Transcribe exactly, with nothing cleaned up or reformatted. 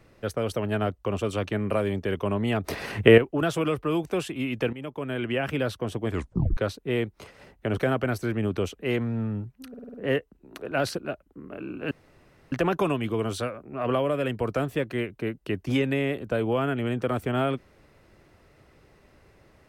Ha estado esta mañana con nosotros aquí en Radio Intereconomía. Eh, una sobre los productos y, y termino con el viaje y las consecuencias públicas. Eh, que nos quedan apenas tres minutos. Eh, eh, las, la, el, el tema económico, que nos habla ahora de la importancia que, que, que tiene Taiwán a nivel internacional.